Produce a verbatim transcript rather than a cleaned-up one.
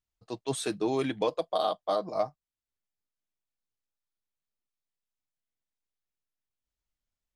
o torcedor, ele bota para lá.